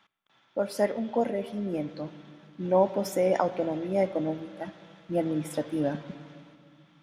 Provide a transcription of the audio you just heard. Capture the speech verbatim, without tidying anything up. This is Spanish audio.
Por ser un corregimiento, no posee autonomía económica ni administrativa.